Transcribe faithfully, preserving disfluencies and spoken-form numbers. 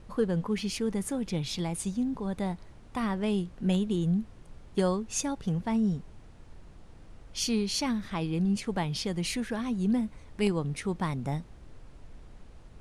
绘本故事书的作者是来自英国的大卫·梅林，由萧平翻译，是上海人民出版社的叔叔阿姨们为我们出版的。